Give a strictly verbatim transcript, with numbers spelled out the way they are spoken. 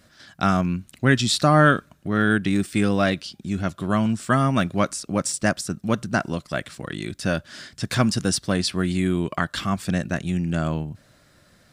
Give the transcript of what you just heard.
Um, where did you start? Where do you feel like you have grown from? Like what's what steps that, what did that look like for you to to come to this place where you are confident that you know